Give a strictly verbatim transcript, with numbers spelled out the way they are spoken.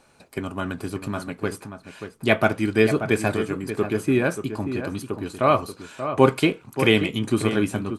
que normalmente es lo que más me cuesta. Y a partir de eso desarrollo mis propias ideas y completo mis propios trabajos. Porque, créeme, incluso revisando